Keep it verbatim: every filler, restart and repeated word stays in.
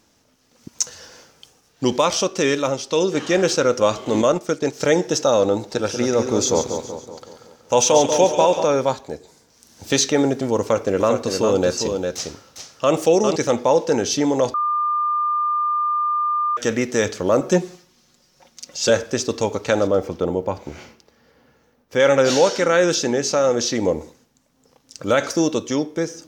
Nú bar svo til að hann stóð við Genesaretvatn og mannfjöldinn þrengdist að honum til að hlýða á Guðs orð. Þá sá hann tvo báta við vatnið. Fiskimennirnir voru farnir í land og þvoðu net sín. Hann fór út í þann bátinn Símon átti ekki lítið eitt frá landi, settist og tók að kenna mannfjöldunum á bátnum. Þegar hann hafði lokið ræðu sinni, sagði hann við Símon: Legg þú út á djúpið